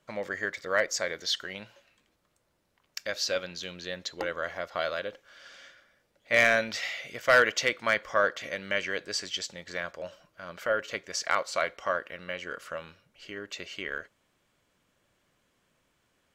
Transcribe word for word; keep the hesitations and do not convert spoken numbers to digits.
come over here to the right side of the screen. F seven zooms in to whatever I have highlighted. And if I were to take my part and measure it, this is just an example, um, if I were to take this outside part and measure it from here to here,